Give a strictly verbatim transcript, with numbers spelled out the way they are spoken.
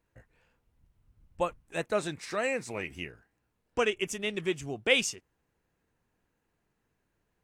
But that doesn't translate here. But it's an individual basis.